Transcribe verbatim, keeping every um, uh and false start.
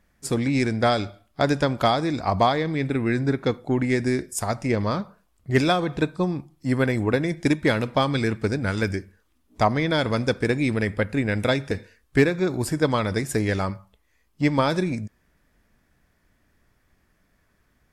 சொல்லியிருந்தால் அது தம் காதில் அபாயம் என்று விழுந்திருக்க கூடியது சாத்தியமா? எல்லாவற்றுக்கும் இவனை உடனே திருப்பி அனுப்பாமல் இருப்பது நல்லது. தமையனார் வந்த பிறகு இவனை பற்றி நன்றாய்த்து பிறகு உசிதமானதை செய்யலாம். இம்மாதிரி